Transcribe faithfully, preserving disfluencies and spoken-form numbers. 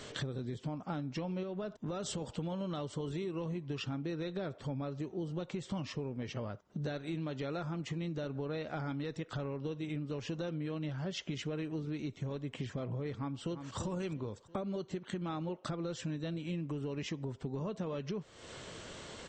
خردستان انجام می‌یابد و ساختمان و نوسازی راه دوشنبه رگر تا مرز ازبکستان شروع می‌شود. در این مجله همچنین درباره اهمیت قرارداد امضا شده میان هشت کشور عضو اتحاد کشورهای همسود خواهیم گفت. اما طبق معمول قبل از شنیدن این گزارش و گفتگوها توجه